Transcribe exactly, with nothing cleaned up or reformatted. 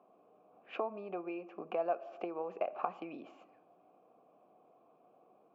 Show me the way to Gallop Stables at Pasir Ris.